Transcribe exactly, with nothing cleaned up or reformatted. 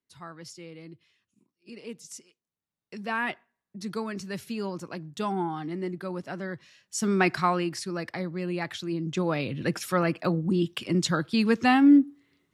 harvested, and it, it's that to go into the field at like dawn and then go with other some of my colleagues who like I really actually enjoyed like for like a week in Turkey with them.